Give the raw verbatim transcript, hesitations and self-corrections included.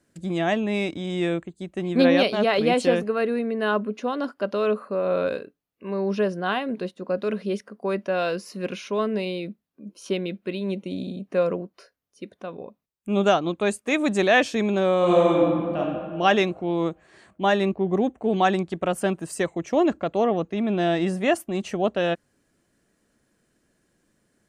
гениальные и какие-то невероятные Не-не, я, я сейчас говорю именно об ученых, которых э, мы уже знаем, то есть у которых есть какой-то совершенный, всеми принятый труд, типа того. Ну да, ну то есть ты выделяешь именно там, маленькую, маленькую группку, маленький процент из всех ученых, которые вот именно известны и чего-то